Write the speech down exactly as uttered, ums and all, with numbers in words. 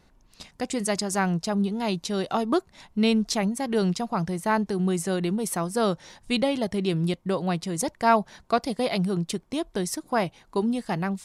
Các chuyên gia cho rằng trong những ngày trời oi bức nên tránh ra đường trong khoảng thời gian từ mười giờ đến mười sáu giờ vì đây là thời điểm nhiệt độ ngoài trời rất cao, có thể gây ảnh hưởng trực tiếp tới sức khỏe cũng như khả năng